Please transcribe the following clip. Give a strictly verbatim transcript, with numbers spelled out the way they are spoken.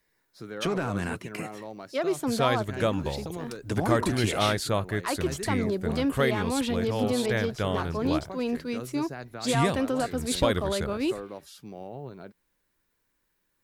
Čo dáme na tiket? Ja by som dala dve cartoonish eye sockets and teeth and cranial split all stamped on in black. Tú intuíciu, žiaľ, tento zápas vyšiel kolegovi.